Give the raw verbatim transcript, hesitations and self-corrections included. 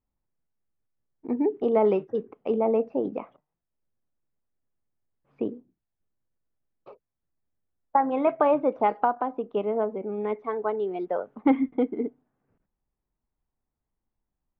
Ujú, y la leche, y la leche y ya. Sí. También le puedes echar papas si quieres hacer una changua nivel dos.